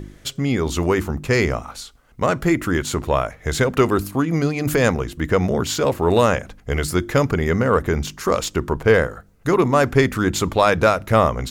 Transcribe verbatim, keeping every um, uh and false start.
meals away from chaos. My Patriot Supply has helped over three million families become more self-reliant and is the company Americans trust to prepare. Go to my patriot supply dot com and